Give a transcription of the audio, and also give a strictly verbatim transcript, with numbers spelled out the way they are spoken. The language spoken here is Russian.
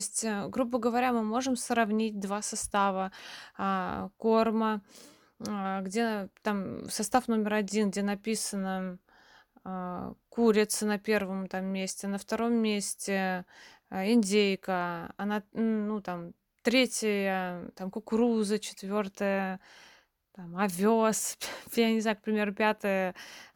есть, э, грубо говоря, мы можем сравнить два состава а, корма, а, где там состав номер один, где написано а, курица на первом там месте, на втором месте а, индейка, а на, м, ну там третья там кукуруза, четвертая там овес, я не знаю, к примеру, пятое